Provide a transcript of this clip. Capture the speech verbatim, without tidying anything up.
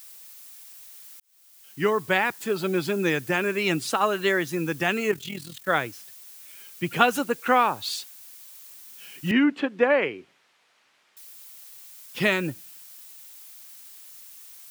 Your baptism is in the identity and solidarity is in the identity of Jesus Christ. Because of the cross, you today can